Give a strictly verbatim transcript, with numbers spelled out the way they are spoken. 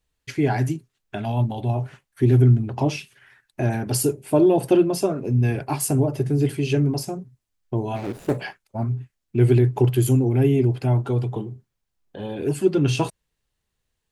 فيها عادي، يعني هو الموضوع في ليفل من النقاش. آه بس فلو افترض مثلا ان احسن وقت تنزل فيه الجيم مثلا هو الصبح، تمام؟ ليفل الكورتيزون قليل وبتاع الجو ده كله. آه افرض ان الشخص